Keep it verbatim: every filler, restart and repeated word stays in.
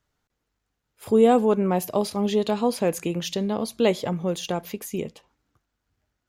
Früher wurden meist ausrangierte Haushaltsgegenstände aus Blech am Holzstab fixiert.